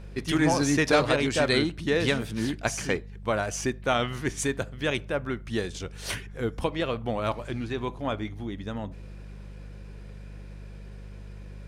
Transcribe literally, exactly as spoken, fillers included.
Et tous les auditeurs radio-judaïques, bienvenue à Cré. Voilà, c'est un, c'est un véritable piège. Euh, première, bon, alors nous évoquons avec vous évidemment